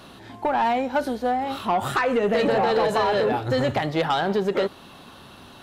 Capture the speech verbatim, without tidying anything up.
过来喝水水，好嗨的那种，对对对对对对，这就感觉好像就是跟